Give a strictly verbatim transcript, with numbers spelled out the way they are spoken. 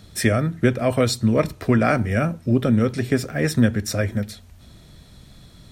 Ozean wird auch als Nordpolarmeer oder Nördliches Eismeer bezeichnet.